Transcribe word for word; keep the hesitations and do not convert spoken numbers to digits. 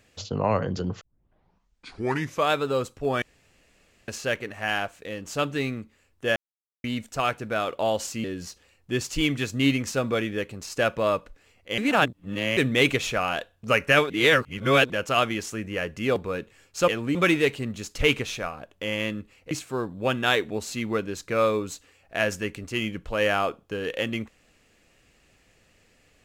Martins and twenty-five of those points in the second half, and something that we've talked about all season is this team just needing somebody that can step up and maybe not even make a shot like that with the air. You know, that's obviously the ideal, but somebody that can just take a shot. And at least for one night, we'll see where this goes as they continue to play out the ending